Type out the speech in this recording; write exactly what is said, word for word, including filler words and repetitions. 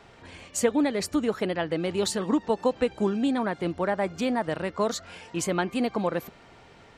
Según el Estudio General de Medios, el Grupo COPE culmina una temporada llena de récords y se mantiene como referencia